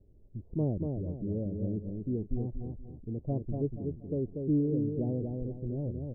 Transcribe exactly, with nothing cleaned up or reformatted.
He smiled at the idea of a steel castle in a composition so pure and gallant personality.